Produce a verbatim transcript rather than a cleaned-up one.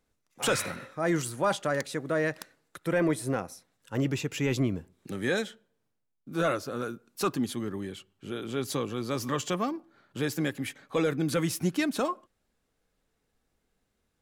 Przestań. A już zwłaszcza jak się udaje któremuś z nas, a niby się przyjaźnimy. No wiesz? Zaraz, ale co ty mi sugerujesz? Że, że co, że zazdroszczę wam? Że jestem jakimś cholernym zawistnikiem, co?